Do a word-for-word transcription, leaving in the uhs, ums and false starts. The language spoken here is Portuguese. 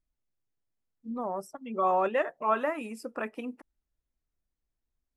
Nossa, amiga, olha, olha isso para quem